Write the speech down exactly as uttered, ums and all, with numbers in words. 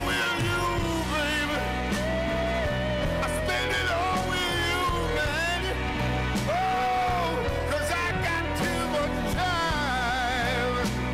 with you, baby. I spend it all with you, man. Oh, 'cause I got too much time.